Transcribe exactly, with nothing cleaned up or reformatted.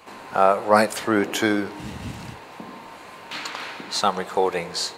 uh, right through to some recordings.